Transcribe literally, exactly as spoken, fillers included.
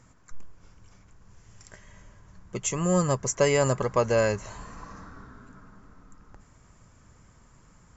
почему она постоянно пропадает?